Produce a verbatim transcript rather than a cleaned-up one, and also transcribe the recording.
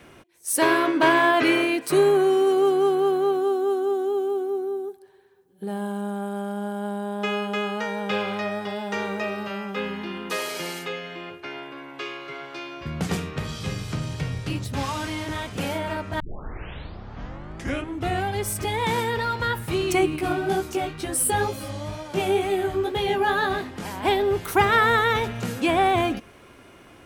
somebody to love. Each morning I get up, I can barely stand on my feet. Take a look at yourself in the mirror and cry, yeah.